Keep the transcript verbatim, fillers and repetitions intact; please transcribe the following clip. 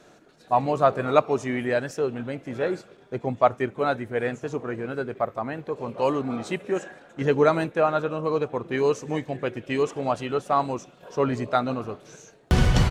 Vamos a tener la posibilidad en este dos mil veintiséis de compartir con las diferentes subregiones del departamento, con todos los municipios, y seguramente van a ser unos Juegos Deportivos muy competitivos, como así lo estábamos solicitando nosotros.